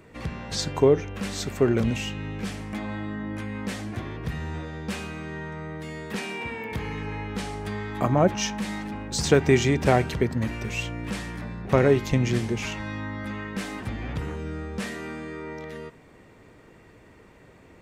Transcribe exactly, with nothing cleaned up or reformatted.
skor sıfırlanır. Amaç, stratejiyi takip etmektir. Para ikincildir.